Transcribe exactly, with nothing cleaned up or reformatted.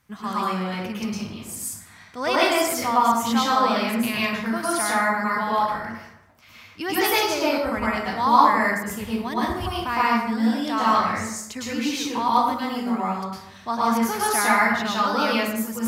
Hollywood continues. The latest, the latest involves Michelle Williams and her co-star Mark Wahlberg. U S A Today reported that Wahlberg was paid one point five million dollars to reshoot All the Money in the World, while his co-star Michelle Williams was